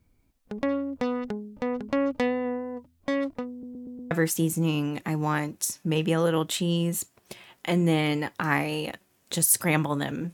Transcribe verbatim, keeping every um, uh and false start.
Whatever seasoning I want, maybe a little cheese, and then I just scramble them